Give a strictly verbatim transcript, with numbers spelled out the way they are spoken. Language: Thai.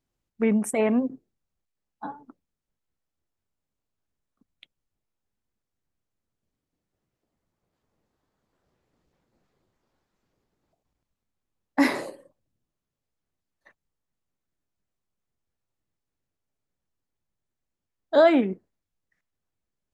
วินเซนต์อ่ะเอ้ย